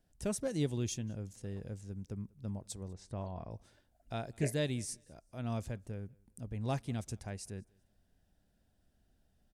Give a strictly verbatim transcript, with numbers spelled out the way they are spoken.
Tell us about the evolution of the of the the, the mozzarella style, because uh, yeah. that is, and I've had the I've been lucky enough to taste it